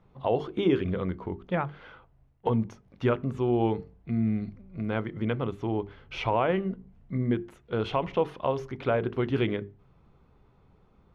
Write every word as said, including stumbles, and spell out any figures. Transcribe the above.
auch Eheringe angeguckt. Ja. Und die hatten so, mh, naja, wie, wie nennt man das, so Schalen mit äh, Schaumstoff ausgekleidet, wohl die Ringe.